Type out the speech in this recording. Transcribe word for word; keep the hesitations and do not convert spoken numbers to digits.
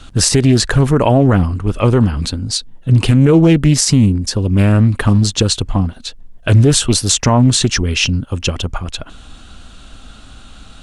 The city is covered all round with other mountains, and can no way be seen till a man comes just upon it. And this was the strong situation of Jatapata.